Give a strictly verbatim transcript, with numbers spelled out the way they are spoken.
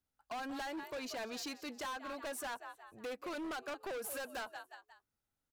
Online पैशां विशीं तूं जागरूक आसा देखून म्हाका खोस जाता.